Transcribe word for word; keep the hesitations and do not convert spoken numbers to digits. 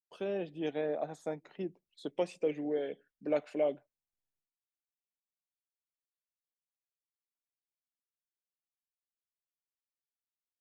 Après, je dirais Assassin's Creed. Je sais pas si tu as joué Black Flag.